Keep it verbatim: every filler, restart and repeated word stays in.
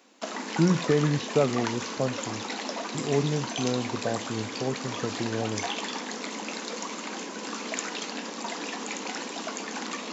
Who generally struggle with conscience, the audience learns about the importance of being honest.